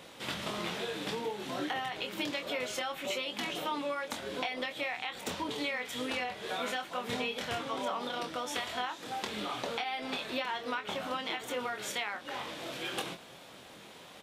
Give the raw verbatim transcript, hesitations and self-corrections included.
Uh, ik vind dat je er zelfverzekerd van wordt en dat je er echt goed leert hoe je jezelf kan verdedigen, wat de anderen ook al zeggen. En ja, het maakt je gewoon echt heel erg sterk.